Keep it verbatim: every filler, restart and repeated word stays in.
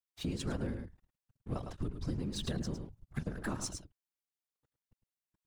She is rather, well, to put plain things gentle, rather a gossip.